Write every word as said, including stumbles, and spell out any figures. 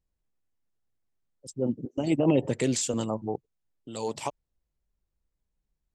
اصل النهي ده ما يتاكلش. انا لو لو اتحط